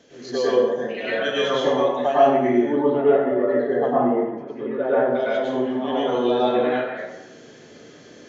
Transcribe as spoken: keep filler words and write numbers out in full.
So, you know, finally, it was very good to finally, that actually, you know,